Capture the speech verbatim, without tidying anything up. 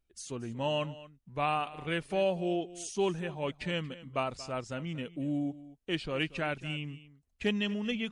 سلیمان و رفاه و صلح حاکم بر سرزمین او اشاره کردیم که نمونه